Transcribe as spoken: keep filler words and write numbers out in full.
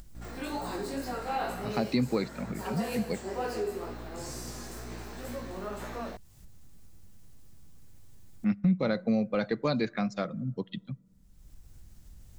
Ajá, tiempo extra, mejor dicho, tiempo extra. Uh-huh, para, como para que puedan descansar, ¿no? Un poquito.